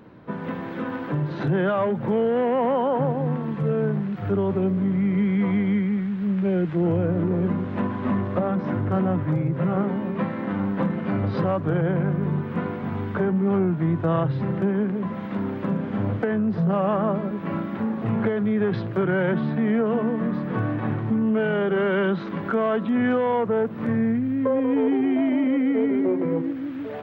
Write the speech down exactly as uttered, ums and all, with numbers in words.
Se ahogó dentro de mí, me duele hasta la vida saber que me olvidaste, pensar que ni desprecios merezca yo de ti.